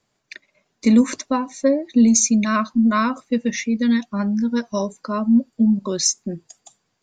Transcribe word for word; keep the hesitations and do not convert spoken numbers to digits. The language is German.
Die Luftwaffe ließ sie nach und nach für verschiedene andere Aufgaben umrüsten.